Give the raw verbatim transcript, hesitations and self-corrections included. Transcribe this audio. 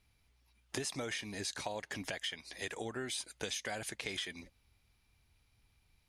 This motion is called convection. It orders the stratification